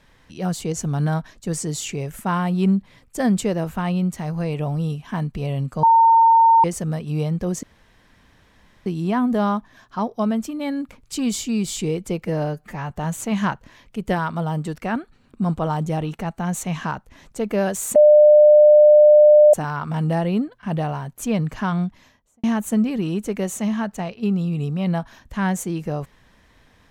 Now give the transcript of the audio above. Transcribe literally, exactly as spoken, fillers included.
要学什么呢？就是学发音，正确的发音才会容易和别人沟通。学什么语言都是一样的哦。好，我们今天继续学这个 kata sehat. Kita melanjutkan mempelajari kata sehat. 这个bahasa Mandarin adalah 健康。sehat sendiri, 这个 sehat 在印尼语里面呢，它是一个